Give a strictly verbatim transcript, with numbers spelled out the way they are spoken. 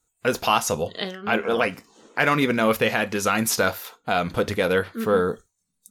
It's possible. I don't know. I, like, I don't even know if they had design stuff um, put together mm-hmm. for